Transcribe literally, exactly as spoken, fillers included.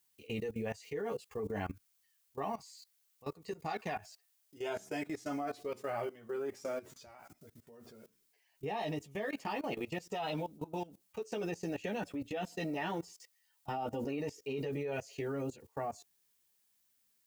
A W S Heroes program. Ross, welcome to the podcast. Yes, thank you so much both for having me. Really excited to chat. Looking forward to it. Yeah, and it's very timely. We just, uh, and we'll, we'll put some of this in the show notes. We just announced uh, the latest A W S Heroes across